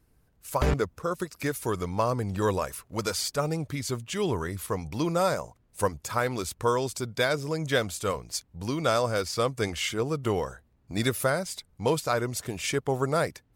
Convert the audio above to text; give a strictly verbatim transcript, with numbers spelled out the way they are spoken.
Find the perfect gift for the mom in your life with a stunning piece of jewelry from Blue Nile. From timeless pearls to dazzling gemstones, Blue Nile has something she'll adore. Need it fast? Most items can ship overnight.